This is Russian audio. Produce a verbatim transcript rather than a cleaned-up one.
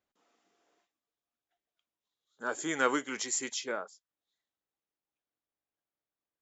афина выключи сейчас